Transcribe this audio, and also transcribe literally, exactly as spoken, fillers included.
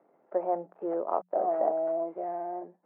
for him to also accept. Oh, God.